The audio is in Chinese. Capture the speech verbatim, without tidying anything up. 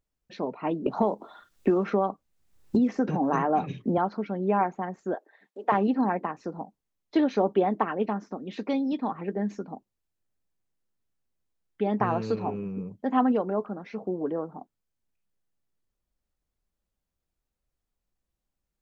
手牌以后，比如说一四筒来了，你要凑成一二三四，你打一筒还是打四筒？这个时候别人打了一张四筒，你是跟一筒还是跟四筒？别人打了四筒，嗯、那他们有没有可能是胡五六筒？